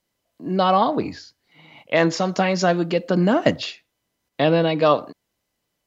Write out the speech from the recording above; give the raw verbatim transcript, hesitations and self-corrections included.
Not always. And sometimes I would get the nudge. And then I go,